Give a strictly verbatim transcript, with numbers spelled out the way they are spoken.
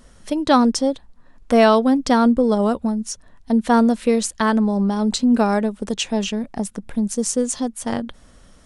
Nothing daunted, they all went down below at once and found the fierce animal mounting guard over the treasure as the princesses had said.